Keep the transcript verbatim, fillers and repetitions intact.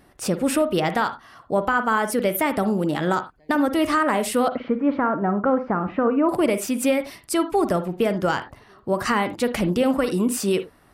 且不说别的，我爸爸就得再等五年了。那么对他来说，实际上能够享受优惠的期间就不得不变短。我看这肯定会引起